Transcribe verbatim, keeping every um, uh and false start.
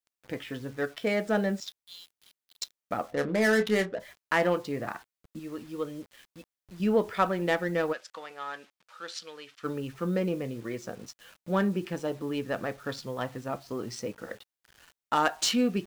pictures of their kids on Instagram, about their marriages. I don't do that. You will, you will, you will probably never know what's going on personally for me for many, many reasons. One, because I believe that my personal life is absolutely sacred. Uh, two, because